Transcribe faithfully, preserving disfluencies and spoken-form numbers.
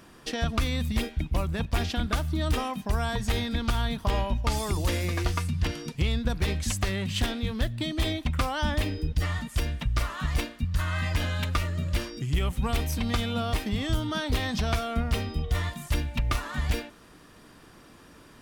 Share with you all the passion that your love rising in my heart always. In the big station, you're making me cry. That's why I love you. You've brought me love, you my angel.